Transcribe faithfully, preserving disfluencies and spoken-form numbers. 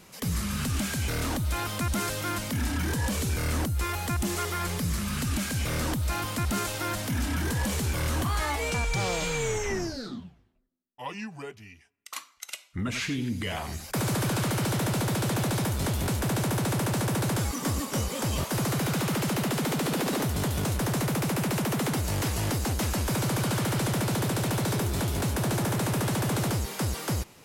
Are you ready? Machine gun.